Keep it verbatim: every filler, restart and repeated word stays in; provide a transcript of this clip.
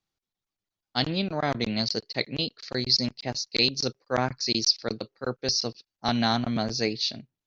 Onion routing is a technique for using cascades of proxies for the purpose of anonymization.